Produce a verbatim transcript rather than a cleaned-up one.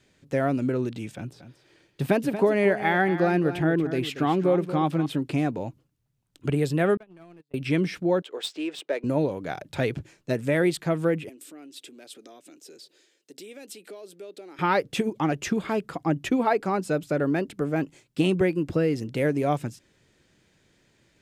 there on the middle of the defense. Defensive, Defensive coordinator Aaron Glenn returned with a strong vote of confidence from Campbell, but he has never been known as a Jim Schwartz or Steve Spagnuolo guy type that varies coverage and fronts to mess with offenses. The defense he calls is built on a high two on a two high on two high concepts that are meant to prevent game-breaking plays and dare the offense.